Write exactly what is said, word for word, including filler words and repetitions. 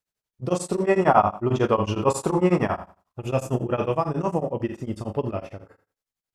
Do strumienia, ludzie dobrzy, do strumienia. Wrzasnął uradowany nową obietnicą Podlasiak.